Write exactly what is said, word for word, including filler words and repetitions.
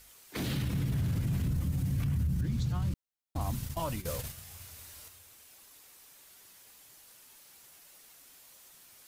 Freestyle dot com audio.